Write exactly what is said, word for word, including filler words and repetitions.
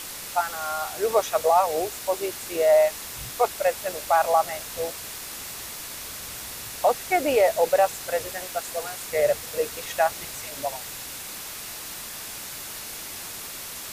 pána Ľuboša Blahu z pozície podpredsedu parlamentu. Odkedy je obraz prezidenta Slovenskej republiky štátnym symbolom?